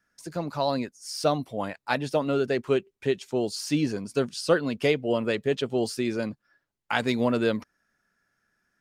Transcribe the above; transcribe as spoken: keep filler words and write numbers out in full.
to come calling at some point. I just don't know that they put pitch full seasons. They're certainly capable, and if they pitch a full season, I think one of them